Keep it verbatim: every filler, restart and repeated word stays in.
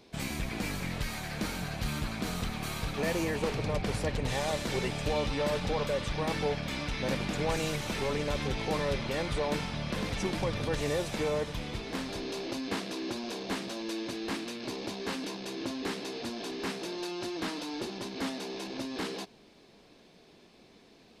Gladiators opened up the second half with a twelve-yard quarterback scramble. Then number twenty rolling out to the corner of the end zone. Two-point conversion is good.